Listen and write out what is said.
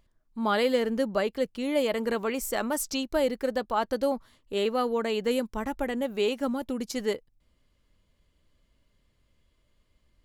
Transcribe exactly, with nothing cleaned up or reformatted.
மலைல இருந்து பைக்ல கீழ இறங்குற வழி செம ஸ்டீப்பா இருக்கிறத பார்த்ததும் ஏவாவோட இதயம் படபடன்னு வேகமா துடிச்சுது.